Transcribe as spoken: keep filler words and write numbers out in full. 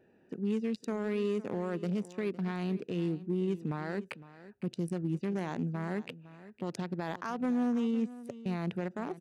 Weezer stories or the history behind a Weez mark, which is a Weezer Latin mark. We'll talk about an album release and whatever else